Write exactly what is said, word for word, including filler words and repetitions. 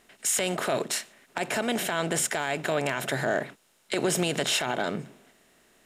saying, quote, "I come and found this guy going after her. It was me that shot him."